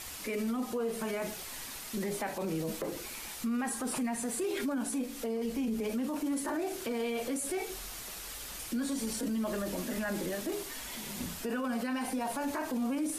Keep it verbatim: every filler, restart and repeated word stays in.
que no puede fallar de estar conmigo. Más cocinas así, bueno, sí, el tinte. Me he cogido esta vez eh, este, no sé si es el mismo que me compré en la anterior vez, pero bueno, ya me hacía falta, como veis,